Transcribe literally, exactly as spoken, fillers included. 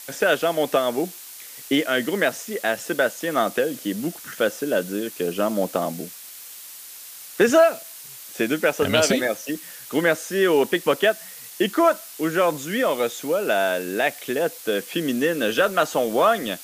Merci à Jean Montembeault. Et un gros merci à Sébastien Nantel, qui est beaucoup plus facile à dire que Jean Montembeault. C'est ça! C'est deux personnes à remercier. Gros merci au Pickpocket. Écoute, aujourd'hui, on reçoit la l'athlète féminine Jade Masson-Wang.